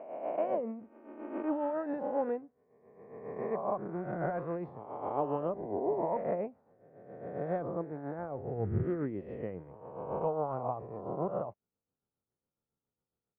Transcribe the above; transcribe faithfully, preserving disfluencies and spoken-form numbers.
And you will earn this woman. Oh, congratulations. I won up. Okay. I have something now called period shaming. Go on about this. What the